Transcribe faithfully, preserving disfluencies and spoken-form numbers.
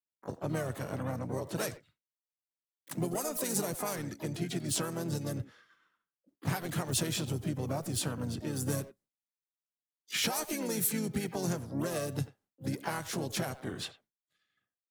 America and around the world today. But one of the things that I find in teaching these sermons and then having conversations with people about these sermons is that shockingly few people have read the actual chapters.